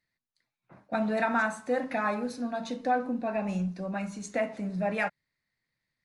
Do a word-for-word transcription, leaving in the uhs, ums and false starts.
Quando era master, Caius non accettò alcun pagamento, ma insistette in svariate